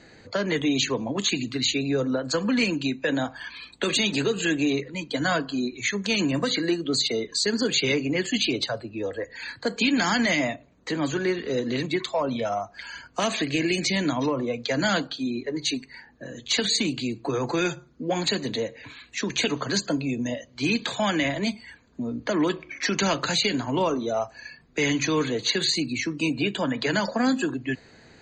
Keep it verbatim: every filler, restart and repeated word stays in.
단내도 이슈와 마우치기들 시기열라 잠불링기 빼나 또신 기급주기 아니 견나기 슈갱 멤버실리도 센서 쉐기 내수치에 차득이요래 다 디나네 제가 줄리 레림지 토리아 아프리카 링체 나로리아 견나기 아니 치 첩시기 고고 왕차데 슈체로 그랬던 기음에 디 토네 아니 달로 추타 카시 나로리아 벤조레 첩시기 슈갱 디 토네 견나 코란 쪽이